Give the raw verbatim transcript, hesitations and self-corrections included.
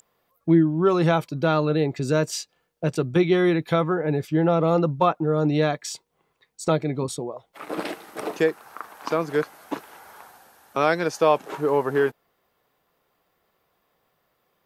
we really have to dial it in, because that's that's a big area to cover, and if you're not on the button or on the X, it's not going to go so well. Okay, sounds good. I'm going to stop over here.